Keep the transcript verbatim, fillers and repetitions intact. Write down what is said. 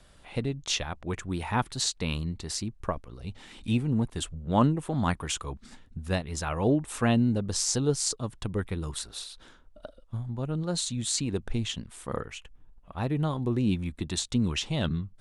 headed chap which we have to stain to see properly, even with this wonderful microscope, that is our old friend the bacillus of tuberculosis. Uh, but unless you see the patient first, I do not believe you could distinguish him